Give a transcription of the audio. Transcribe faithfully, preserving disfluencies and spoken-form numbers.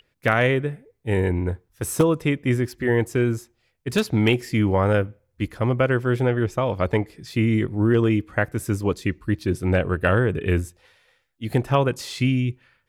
guide and facilitate these experiences. It just makes you want to become a better version of yourself. I think she really practices what she preaches in that regard. Is you can tell that she